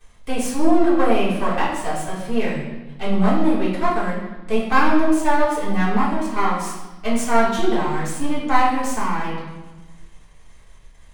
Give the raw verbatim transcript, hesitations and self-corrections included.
They swooned away for excess of fear, and when they recovered, they found themselves in their mother's house and saw Judar seated by her side.